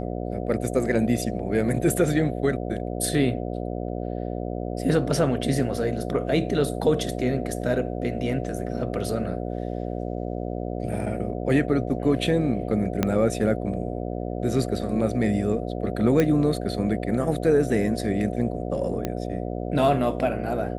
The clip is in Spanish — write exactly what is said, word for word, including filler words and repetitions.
Aparte estás grandísimo, obviamente estás bien fuerte. Sí, sí, eso pasa muchísimo. O sea, y los, pro- ahí te- los coaches tienen que estar pendientes de cada persona. Claro. Oye, pero tu coach en- cuando entrenabas sí era como de esos que son más medidos, porque luego hay unos que son de que no, ustedes dense y entren con todo y así. No, no, para nada.